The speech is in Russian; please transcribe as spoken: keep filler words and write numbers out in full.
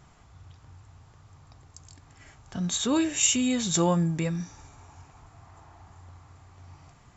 танцующие зомби